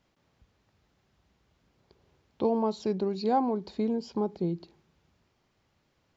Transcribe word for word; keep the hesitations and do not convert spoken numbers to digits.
томас и друзья мультфильм смотреть